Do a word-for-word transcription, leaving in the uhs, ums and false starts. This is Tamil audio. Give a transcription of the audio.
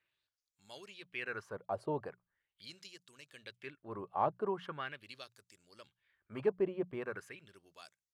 மௌரிய பேரரசர் அசோகர் இந்திய துணைக்கண்டத்தில் ஒரு ஆக்ரோஷமான விரிவாக்கத்தின் மூலம் மிகப்பெரிய பேரரசை நிறுவுவார்.